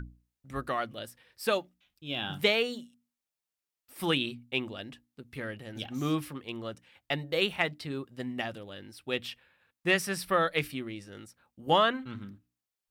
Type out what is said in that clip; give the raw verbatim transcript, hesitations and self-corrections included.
regardless. So yeah, they flee England. The Puritans yes. move from England, and they head to the Netherlands, which this is for a few reasons. One, mm-hmm.